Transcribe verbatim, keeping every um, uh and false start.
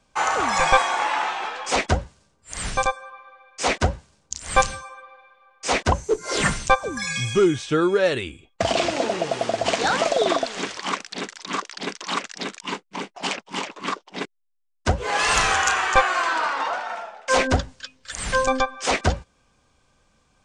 Booster ready. Yummy!